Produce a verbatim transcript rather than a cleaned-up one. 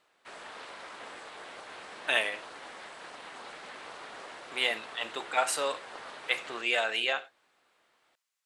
Eh, Bien, en tu caso, ¿es tu día a día?